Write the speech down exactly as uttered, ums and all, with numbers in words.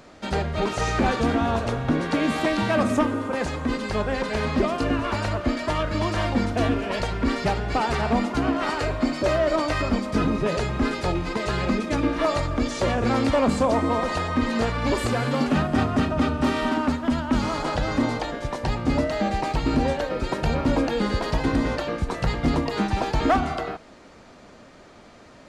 Me puse a llorar. Dicen que los hombres no deben llorar por una mujer que ha pagado mal, pero yo no pude contener mi llanto. Cerrando los ojos me puse a llorar.